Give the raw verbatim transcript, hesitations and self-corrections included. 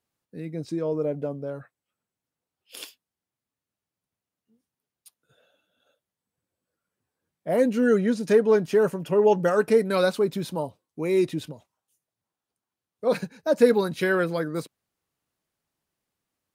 And you can see all that I've done there. Andrew, use the table and chair from Toy World Barricade. No, that's way too small. Way too small. Well, that table and chair is like this.